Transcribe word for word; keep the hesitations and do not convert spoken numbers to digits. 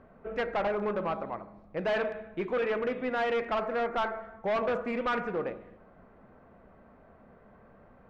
ഒറ്റ ഘടകം കൊണ്ട് മാത്രമാണ്. എന്തായാലും ഇക്കുറി രമണി പി നായരെ കളത്തിലിറക്കാൻ കോൺഗ്രസ് തീരുമാനിച്ചതോടെ